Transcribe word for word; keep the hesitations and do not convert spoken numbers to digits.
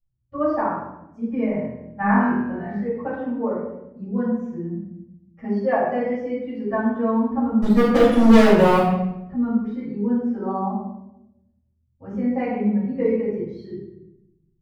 多少、几点、哪里本来是 question word 疑问词，可是啊，在这些句子当中，它们不是 question word 哦，它们不是疑问词咯。我现在给你们一个一个解释。